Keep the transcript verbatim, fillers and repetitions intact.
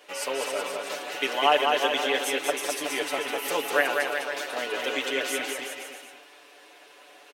Soul Effect to be live in the W G X C studio talking to Phil Grant during the W G X C